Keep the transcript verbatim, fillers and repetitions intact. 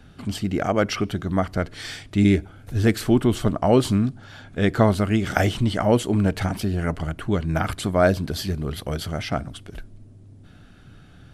hier die Arbeitsschritte gemacht hat. Die sechs Fotos von außen, äh, Karosserie, reichen nicht aus, um eine tatsächliche Reparatur nachzuweisen. Das ist ja nur das äußere Erscheinungsbild.